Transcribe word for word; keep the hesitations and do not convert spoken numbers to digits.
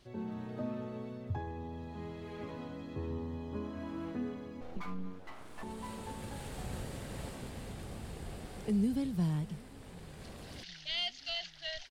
Une nouvelle vague.